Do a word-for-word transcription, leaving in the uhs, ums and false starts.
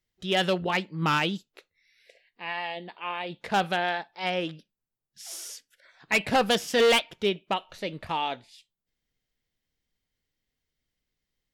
the other white mic, and I cover a, I cover selected boxing cards.